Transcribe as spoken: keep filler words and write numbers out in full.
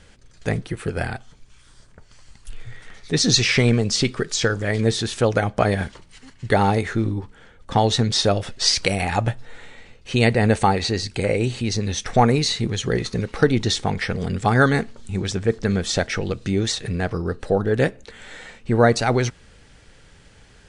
Thank you for that. This is a shame and secret survey, and this is filled out by a guy who calls himself Scab. He identifies as gay. He's in his twenties. He was raised in a pretty dysfunctional environment. He was the victim of sexual abuse and never reported it. He writes, I was